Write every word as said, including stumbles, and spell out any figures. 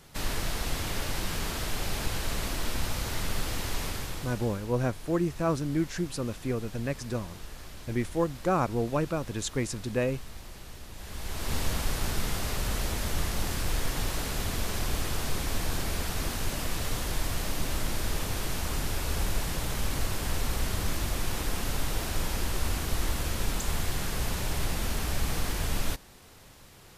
My boy, we'll have forty thousand new troops on the field at the next dawn, and before God will wipe out the disgrace of today.